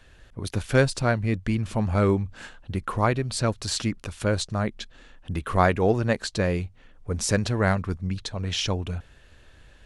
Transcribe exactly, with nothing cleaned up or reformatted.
It was the first time he had been from home, and he cried himself to sleep the first night, and he cried all the next day, when sent around with meat on his shoulder.